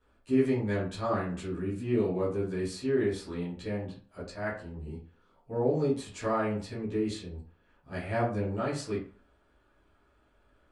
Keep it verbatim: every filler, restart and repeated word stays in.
giving them time to reveal whether they seriously intend attacking me or only to try intimidation. I have them nicely